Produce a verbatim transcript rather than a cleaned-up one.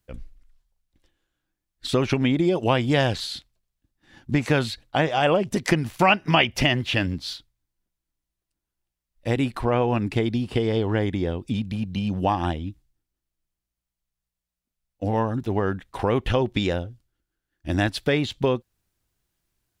Social media? Why, yes. Because I, I like to confront my tensions. Eddie Crow on K D K A Radio, E D D Y. Or the word Crowtopia. And that's Facebook.